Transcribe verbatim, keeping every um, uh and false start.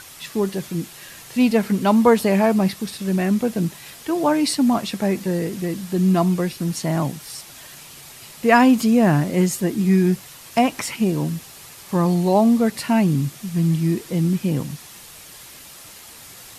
There's four different, three different numbers there. How am I supposed to remember them? Don't worry so much about the, the, the numbers themselves. The idea is that you exhale for a longer time than you inhale.